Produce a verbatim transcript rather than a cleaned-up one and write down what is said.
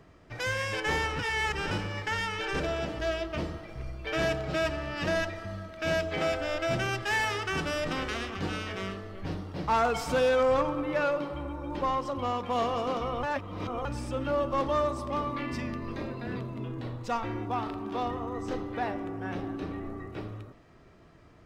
I say Romeo was a lover, Casanova was one too, Don Juan was a bad man.